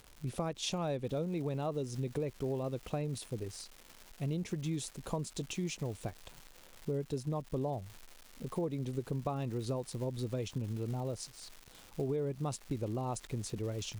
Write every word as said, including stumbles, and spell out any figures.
We fight shy of it only when others neglect all other claims for this, and introduce the constitutional factor, where it does not belong, according to the combined results of observation and analysis, or where it must be the last consideration.